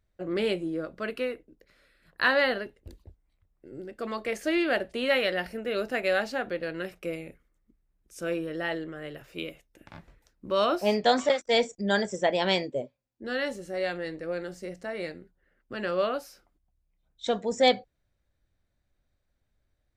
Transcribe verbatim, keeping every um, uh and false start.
medio, porque, a ver, como que soy divertida y a la gente le gusta que vaya, pero no es que soy el alma de la fiesta. ¿Vos? Entonces es no necesariamente. No necesariamente, bueno, sí, está bien. Bueno, vos, Yo puse